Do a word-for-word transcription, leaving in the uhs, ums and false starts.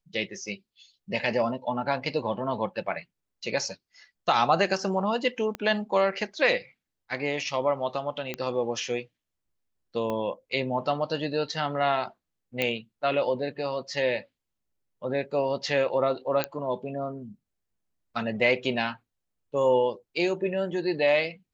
যাইতেছি, দেখা যায় অনেক অনাকাঙ্ক্ষিত ঘটনা ঘটতে পারে। ঠিক আছে, তো আমাদের কাছে মনে হয় যে ট্যুর প্ল্যান করার ক্ষেত্রে আগে সবার মতামতটা নিতে হবে অবশ্যই। তো এই মতামতটা যদি হচ্ছে আমরা নেই, তাহলে ওদেরকে হচ্ছে ওদেরকে হচ্ছে ওরা ওরা কোনো অপিনিয়ন মানে দেয় কিনা। তো এই ওপিনিয়ন যদি দেয়